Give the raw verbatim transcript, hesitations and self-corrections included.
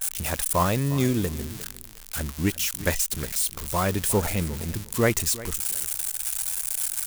He had fine new linen, and rich vestments provided for him in the greatest proof.